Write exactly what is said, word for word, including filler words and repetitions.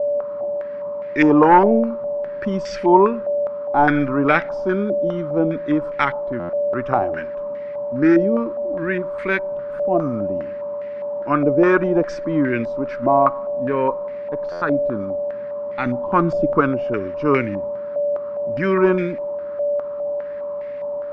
A long, peaceful, and relaxing, even if active, retirement. May you reflect fondly on the varied experience which marked your exciting and consequential journey during